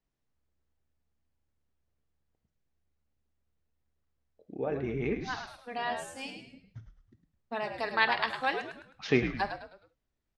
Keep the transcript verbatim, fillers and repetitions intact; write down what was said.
¿Cuál es? Frase para calmar a Hulk. Sí. A-